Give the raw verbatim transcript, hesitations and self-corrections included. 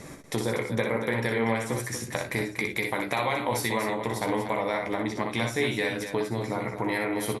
Entonces de, de repente había maestros que, se, que, que, que faltaban o se iban a otro salón para dar la misma clase y ya después nos la reponían a nosotros.